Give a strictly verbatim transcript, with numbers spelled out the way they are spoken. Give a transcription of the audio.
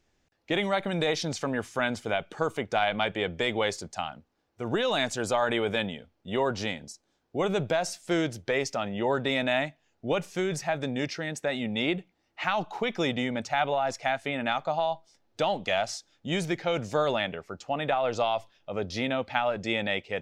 Getting recommendations from your friends for that perfect diet might be a big waste of time. The real answer is already within you, your genes. What are the best foods based on your D N A? What foods have the nutrients that you need? How quickly do you metabolize caffeine and alcohol? Don't guess. Use the code Verlander for twenty dollars off of a Geno Palette D N A kit